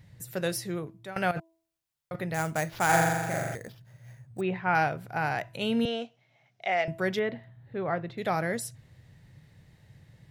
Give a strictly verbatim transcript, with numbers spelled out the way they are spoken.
For those who don't know, it's broken down by five characters. We have uh, Amy and Bridget, who are the two daughters.